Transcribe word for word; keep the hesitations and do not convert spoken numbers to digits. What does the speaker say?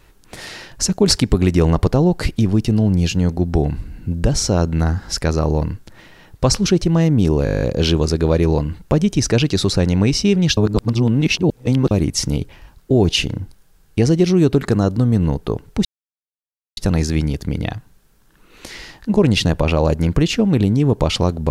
Сокольский поглядел на потолок и вытянул нижнюю губу. «Досадно», — сказал он. «Послушайте, моя милая», — живо заговорил он, — «подите и скажите Сусанне Моисеевне, что вы не говорить с ней. Очень. Я задержу ее только на одну минуту. Пусть она извинит меня». Горничная пожала одним плечом и лениво пошла к бару.